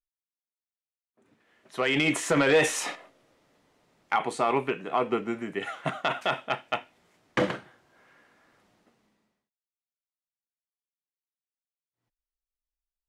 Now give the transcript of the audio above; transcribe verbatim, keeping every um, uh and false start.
That's why you need some of this apple cider vinegar.